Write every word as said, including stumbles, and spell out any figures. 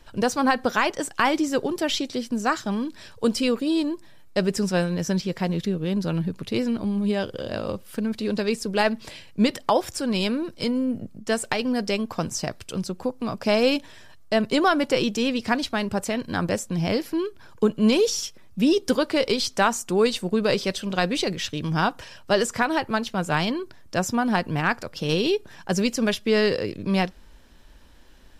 Und dass man halt bereit ist, all diese unterschiedlichen Sachen und Theorien, äh, beziehungsweise es sind hier keine Theorien, sondern Hypothesen, um hier äh, vernünftig unterwegs zu bleiben, mit aufzunehmen in das eigene Denkkonzept und zu gucken, okay, ähm, immer mit der Idee, wie kann ich meinen Patienten am besten helfen und nicht, wie drücke ich das durch, worüber ich jetzt schon drei Bücher geschrieben habe? Weil es kann halt manchmal sein, dass man halt merkt, okay, also wie zum Beispiel, mir hat